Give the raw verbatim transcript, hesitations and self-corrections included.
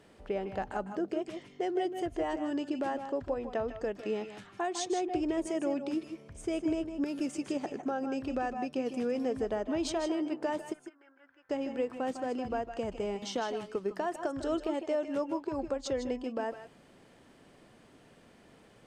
Priyanka Abdu के निमृत से प्यार होने की बात को पॉइंट आउट करती हैं। अर्चना टीना से रोटी सेकने में किसी की हेल्प मांगने की बात भी कहती हुए नजर आती है। वहीं शालीन विकास से कहीं ब्रेकफास्ट वाली बात कहते हैं। शालीन को विकास कमजोर कहते हैं और लोगों के ऊपर चढ़ने की बात